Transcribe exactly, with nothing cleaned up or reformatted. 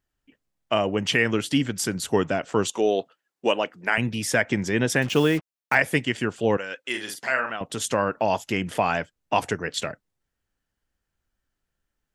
uh, when Chandler Stevenson scored that first goal, what, like ninety seconds in, essentially. I think if you're Florida, it is paramount to start off game five off to a great start.